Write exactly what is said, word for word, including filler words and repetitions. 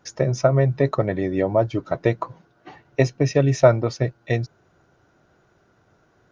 extensamente con el idioma yucateco, especializándose en